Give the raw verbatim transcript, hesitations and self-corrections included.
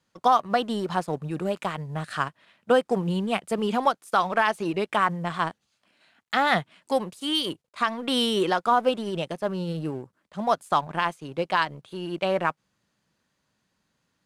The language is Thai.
ก็ไม่ดีผสมอยู่ด้วยกันนะคะ โดยกลุ่มนี้เนี่ยจะมีทั้งหมด สอง ราศีด้วยกันนะคะ อา กลุ่มที่ทั้งดีแล้วก็ไม่ดีเนี่ย ก็จะมีอยู่ทั้งหมด สอง ราศีด้วยกันที่ได้รับ